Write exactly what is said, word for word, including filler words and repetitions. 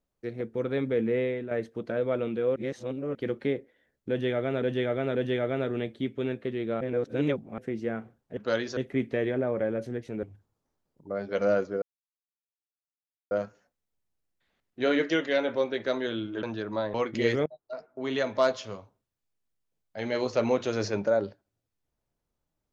Dejé por Dembélé, la disputa del Balón de Oro, y eso no quiero que lo llegue a ganar, lo llegue a ganar, lo llegue a ganar un equipo en el que llega en los ya Y prioriza- el criterio a la hora de la selección de... No, es verdad, es verdad. Yo, yo quiero que gane, ponte en cambio el, el Saint Germain, porque ¿Diego? William Pacho, a mí me gusta mucho ese central.